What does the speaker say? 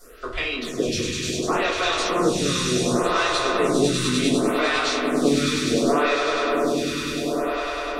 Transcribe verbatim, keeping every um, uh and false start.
For paint. I have found times that they work for me fast. I have